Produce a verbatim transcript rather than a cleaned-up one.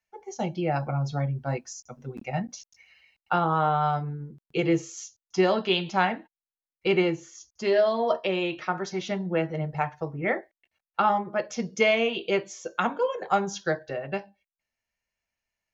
had this idea when I was riding bikes over the weekend. Um, it is still game time. It is still a conversation with an impactful leader. Um, but today it's, I'm going unscripted.